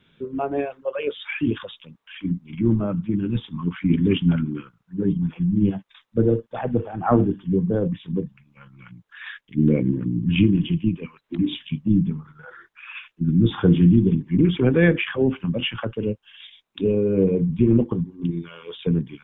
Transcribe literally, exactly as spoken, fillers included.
معناها غير صحيه، خاصه في اليوم بدينا نسمع في اللجنه اللجنه العلميه بدات تتحدث عن عوده الوباء بسبب الجيل الجديد او الفيروس الجديد او النسخه الجديده للفيروس، وهذا باش يخوفنا برشا خاطر بدينا نقرب من السنه ديالنا.